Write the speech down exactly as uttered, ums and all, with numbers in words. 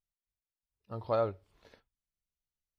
Incroyable.